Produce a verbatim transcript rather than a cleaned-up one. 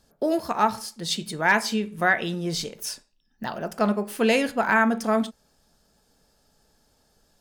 ongeacht de situatie waarin je zit. Nou, dat kan ik ook volledig beamen trouwens.